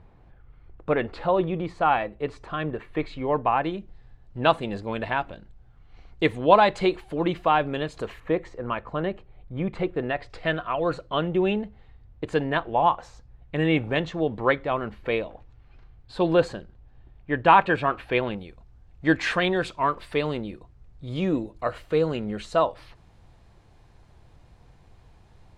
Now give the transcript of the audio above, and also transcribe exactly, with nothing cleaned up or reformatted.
But until you decide it's time to fix your body, nothing is going to happen. If what I take forty-five minutes to fix in my clinic, you take the next ten hours undoing, it's a net loss and an eventual breakdown and fail. So listen, your doctors aren't failing you. Your trainers aren't failing you. You are failing yourself.